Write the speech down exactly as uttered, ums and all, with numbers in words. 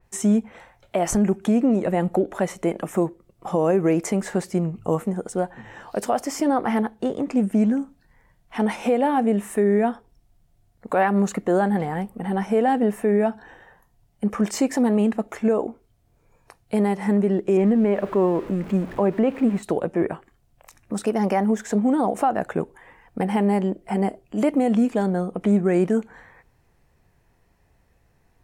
sige, er sådan logikken i at være en god præsident og få høje ratings hos din offentlighed osv. Og jeg tror også, det siger noget om, at han har egentlig villet, han har hellere ville føre, nu gør jeg måske bedre, end han er, ikke? Men han har hellere ville føre en politik, som han mente var klog, end at han ville ende med at gå i de øjeblikkelige historiebøger. Måske vil han gerne huske som hundrede år for at være klog, men han er, han er lidt mere ligeglad med at blive rated